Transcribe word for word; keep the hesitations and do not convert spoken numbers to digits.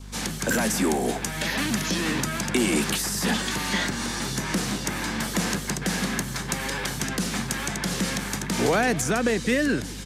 Radio X. Ouais, dix ans ben pile.